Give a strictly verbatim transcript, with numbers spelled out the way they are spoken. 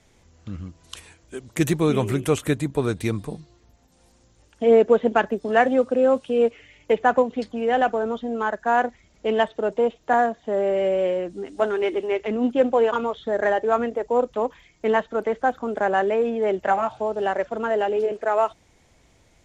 Uh-huh. ¿Qué tipo de conflictos, qué tipo de tiempo? Eh, pues en particular yo creo que esta conflictividad la podemos enmarcar en las protestas, eh, bueno, en, en, en un tiempo, digamos, eh, relativamente corto, en las protestas contra la ley del trabajo, de la reforma de la ley del trabajo,